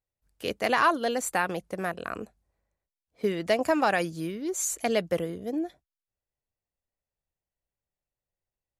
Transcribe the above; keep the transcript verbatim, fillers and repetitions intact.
eller alldeles där mittemellan. Huden kan vara ljus eller brun.